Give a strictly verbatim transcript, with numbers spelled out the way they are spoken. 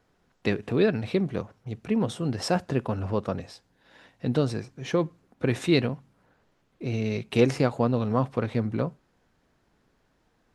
Te, te voy a dar un ejemplo. Mi primo es un desastre con los botones. Entonces, yo prefiero eh, que él siga jugando con el mouse, por ejemplo,